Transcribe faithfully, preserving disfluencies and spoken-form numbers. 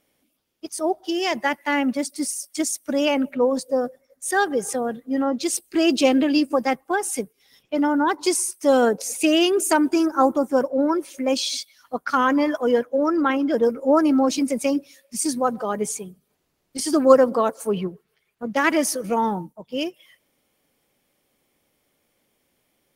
It's okay at that time just to just pray and close the service, or, you know, just pray generally for that person. You know, not just uh, saying something out of your own flesh or carnal or your own mind or your own emotions and saying, this is what God is saying. This is the word of God for you. Now, that is wrong, okay?